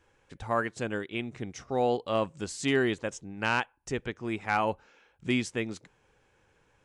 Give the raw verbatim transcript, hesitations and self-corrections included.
the Target Center in control of the series. That's not typically how these things